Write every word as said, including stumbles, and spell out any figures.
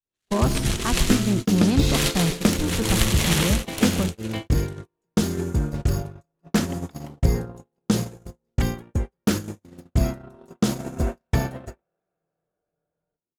Activer une importance toute particulière au poste.